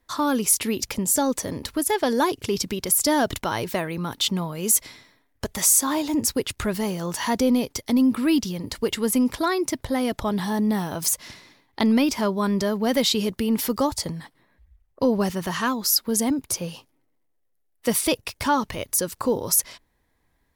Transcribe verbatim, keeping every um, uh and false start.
Harley Street consultant was ever likely to be disturbed by very much noise, but the silence which prevailed had in it an ingredient which was inclined to play upon her nerves, and made her wonder whether she had been forgotten, or whether the house was empty. The thick carpets, of course,